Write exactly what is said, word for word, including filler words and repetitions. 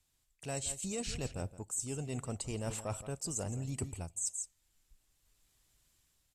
Gleich vier Schlepper bugsieren den Containerfrachter zu seinem Liegeplatz.